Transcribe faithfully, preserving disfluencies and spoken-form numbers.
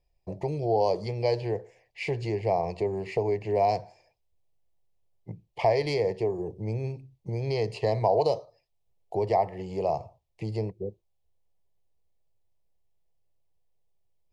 中国应该是世界上就是社会治安排列就是名名列前茅的国家之一了。毕竟是